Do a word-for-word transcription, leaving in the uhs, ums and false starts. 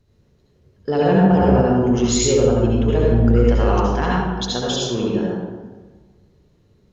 La gran part de la composició de la pintura concreta de l'altar està destruïda.